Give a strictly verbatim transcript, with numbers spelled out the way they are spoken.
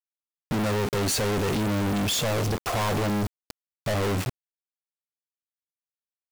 You know, they say that, you know, you solve the problem of